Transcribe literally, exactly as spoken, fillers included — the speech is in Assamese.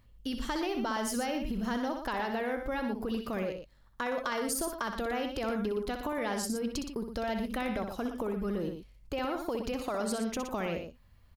ইফালে বাজৱাই ভিভানক কাৰাগাৰৰ পৰা মুকলি কৰে আৰু আয়ুষক আঁতৰাই তেওঁৰ দেউতাকৰ ৰাজনৈতিক উত্তৰাধিকাৰ দখল কৰিবলৈ তেওঁৰ সৈতে ষড়যন্ত্ৰ কৰে।